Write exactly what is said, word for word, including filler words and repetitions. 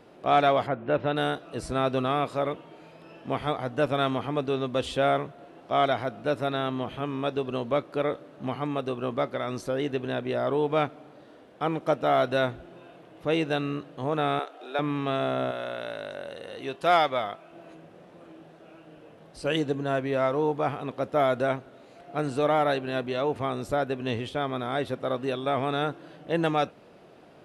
قال وحدثنا إسناد آخر حدثنا محمد بن بشار قال حدثنا محمد بن بكر محمد بن بكر عن سعيد بن أبي عروبة عن قتادة. فإذا هنا لم يتابع سعيد بن أبي عروبة عن قتادة عن زرارة بن أبي أوفى عن سعد بن هشام عن عائشة رضي الله عنها، إنما